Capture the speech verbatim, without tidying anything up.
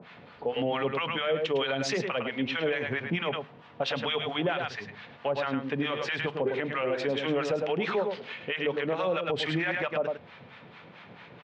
como lo propio ha hecho el ANSES para que millones de argentinos hayan podido jubilarse o hayan tenido acceso, por ejemplo, a la asignación universal por hijo, es lo que nos ha dado la posibilidad que a partir